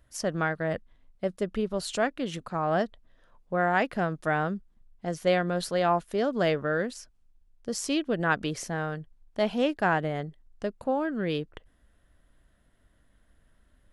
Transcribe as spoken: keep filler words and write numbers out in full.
said Margaret, "if the people struck, as you call it, where I come from, as they are mostly all field laborers, the seed would not be sown, the hay got in, the corn reaped."